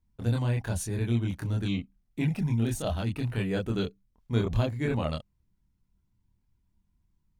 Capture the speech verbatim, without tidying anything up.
പുരാതനമായ കസേരകൾ വിൽക്കുന്നതിൽ എനിക്ക് നിങ്ങളെ സഹായിക്കാൻ കഴിയാത്തത് നിർഭാഗ്യകരമാണ്.